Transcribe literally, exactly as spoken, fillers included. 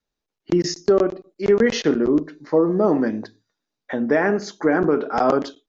He stood irresolute for a moment, and then scrambled out